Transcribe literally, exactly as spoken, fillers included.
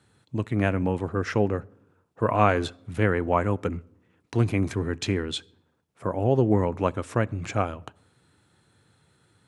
looking at him over her shoulder, her eyes very wide open, blinking through her tears, for all the world like a frightened child.